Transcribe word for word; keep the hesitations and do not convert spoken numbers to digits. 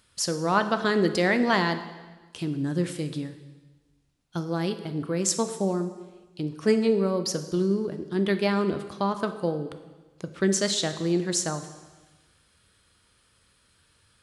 So Rod behind the daring lad came another figure, a light and graceful form in clinging robes of blue and undergown of cloth of gold, the Princess Jacqueline herself.